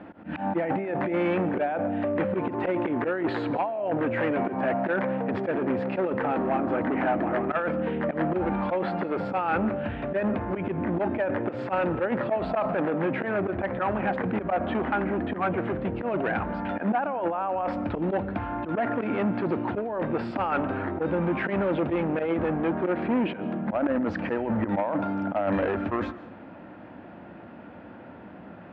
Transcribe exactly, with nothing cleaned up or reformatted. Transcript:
The idea being that if we could take a very small neutrino detector, instead of these kiloton ones like we have here on Earth, and we move it close to the sun, then we could look at the sun very close up, and the neutrino detector only has to be about two hundred, two hundred fifty kilograms. And that'll allow us to look directly into the core of the sun where the neutrinos are being made in nuclear fusion. My name is Caleb Guimar. I'm a first